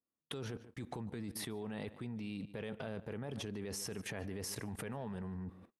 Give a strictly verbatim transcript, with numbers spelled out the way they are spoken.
c'è più competizione e quindi per, eh, per emergere devi essere, cioè, devi essere un fenomeno, un-